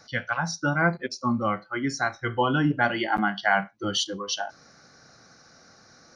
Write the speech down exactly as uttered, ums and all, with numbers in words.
که قصد دارد استانداردهای سطح بالایی برای عملکرد داشته باشد.